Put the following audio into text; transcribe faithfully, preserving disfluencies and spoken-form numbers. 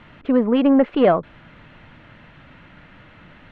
She was leading the field.